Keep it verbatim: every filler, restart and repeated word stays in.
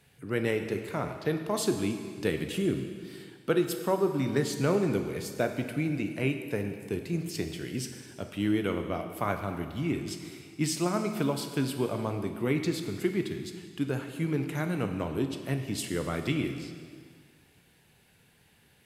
René Descartes, and possibly David Hume. But it's probably less known in the West that between the eighth and thirteenth centuries, a period of about five hundred years, Islamic philosophers were among the greatest contributors to the human canon of knowledge and history of ideas.